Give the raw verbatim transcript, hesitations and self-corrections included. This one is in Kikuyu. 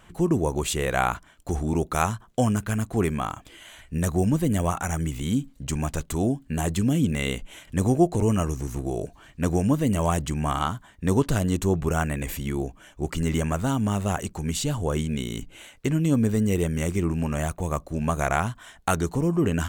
kũndũ gwa gũcera, kũhurũka, ona kana kũrĩma. Naguo mũthenya wa aramithi, Jumatatũ na Jumaine nĩguo gũkorwo na rũthuthuũ. Naguo mũthenya wa Jumaa nĩgũtanyĩtwo mbura nene biũ gũkinyĩria mathaa ma thaa ikũmi cia hwaĩ-inĩ. Ĩno nĩyo mĩthenya ĩrĩa mĩagĩrĩru mũno ya kwaga kumagara angĩkorwo ndũrĩ na